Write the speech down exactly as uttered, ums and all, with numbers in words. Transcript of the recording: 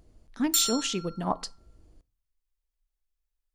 I'm sure she would not.